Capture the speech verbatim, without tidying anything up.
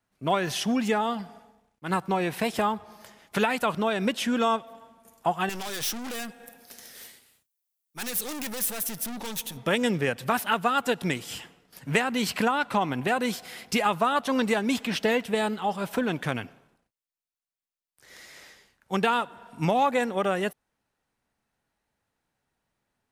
neues Schuljahr, man hat neue Fächer, vielleicht auch neue Mitschüler, auch eine neue Schule. Man ist ungewiss, was die Zukunft bringen wird. Was erwartet mich? Werde ich klarkommen? Werde ich die Erwartungen, die an mich gestellt werden, auch erfüllen können? Und da morgen oder jetzt